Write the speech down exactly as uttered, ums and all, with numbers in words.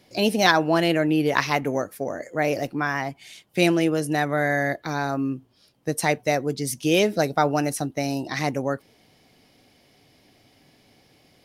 anything that I wanted or needed, I had to work for it, right? Like my family was never um, the type that would just give. Like if I wanted something, I had to work